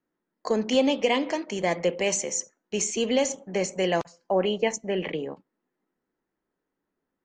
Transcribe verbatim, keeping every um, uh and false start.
Contiene gran cantidad de peces, visibles desde las orillas del río.